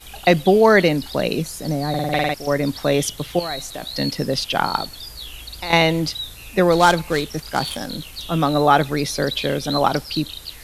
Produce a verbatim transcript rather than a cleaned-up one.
a board in place, an A I board in place before I stepped into this job. And there were a lot of great discussions among a lot of researchers and a lot of people